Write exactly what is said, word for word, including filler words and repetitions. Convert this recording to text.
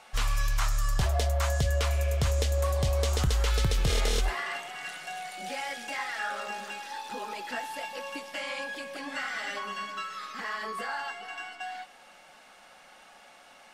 Hands up.